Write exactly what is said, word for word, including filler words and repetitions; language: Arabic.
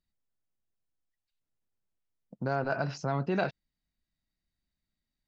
لا لا، الف سلامه، ما تقلقش.